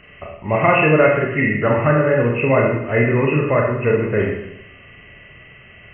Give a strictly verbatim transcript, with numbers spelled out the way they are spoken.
మహాశివరాత్రికి బ్రహ్మాండమైన ఉత్సవాలు ఐదు రోజుల పాటు జరుగుతాయి.